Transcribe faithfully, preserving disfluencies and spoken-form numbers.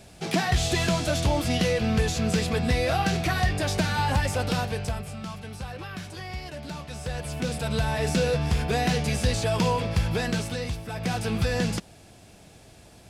Kalt steht unter Strom, sie reden, mischen sich mit Neon. Kalter Stahl, heißer Draht, wir tanzen auf dem Seil. Macht redet, laut Gesetz, flüstert leise. Wer hält die Sicherung, wenn das Licht flackert im Wind?